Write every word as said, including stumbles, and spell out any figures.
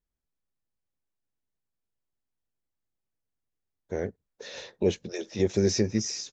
ok? Mas poder-te-ia fazer sentido se